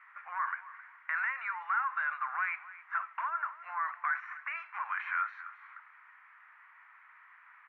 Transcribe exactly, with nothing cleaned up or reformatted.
arm it. And then you allow them the right to unarm our state militias